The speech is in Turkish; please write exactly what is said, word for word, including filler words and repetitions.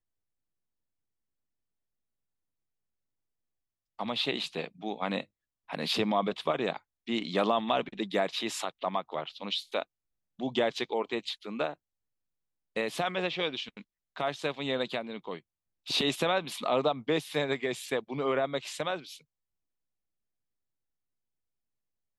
Ama şey işte bu hani hani şey muhabbet var ya, bir yalan var bir de gerçeği saklamak var. Sonuçta bu gerçek ortaya çıktığında e, sen mesela şöyle düşün. Karşı tarafın yerine kendini koy. Şey istemez misin? Aradan beş senede geçse bunu öğrenmek istemez misin?